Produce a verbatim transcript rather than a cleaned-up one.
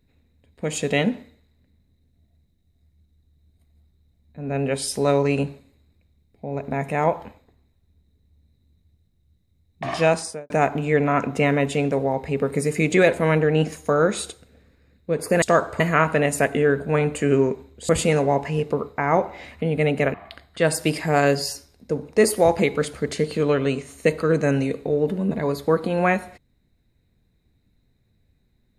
push it in. And then just slowly pull it back out. Just so that you're not damaging the wallpaper. Because if you do it from underneath first, what's going to start to happen is that you're going to pushing the wallpaper out, and you're going to get it just because the, this wallpaper is particularly thicker than the old one that I was working with.